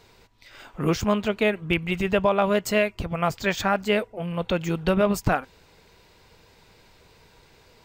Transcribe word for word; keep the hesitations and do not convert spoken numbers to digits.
রুশ মন্ত্রকের বিবৃতিতে বলা হয়েছে, ক্ষেপণাস্ত্রের সাহায্যে উন্নত যুদ্ধ ব্যবস্থার